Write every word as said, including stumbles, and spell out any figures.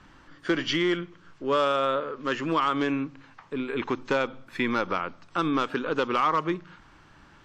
فرجيل ومجموعة من الكتاب فيما بعد. أما في الأدب العربي